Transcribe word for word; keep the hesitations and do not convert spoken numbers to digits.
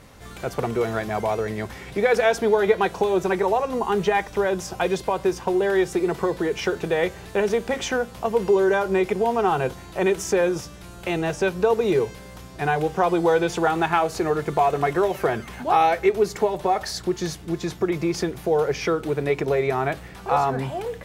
That's what I'm doing right now, bothering you. You guys asked me where I get my clothes, and I get a lot of them on Jack Threads. I just bought this hilariously inappropriate shirt today that has a picture of a blurred out naked woman on it, and it says N S F W. And I will probably wear this around the house in order to bother my girlfriend. Uh, it was twelve bucks, which is which is pretty decent for a shirt with a naked lady on it. Um,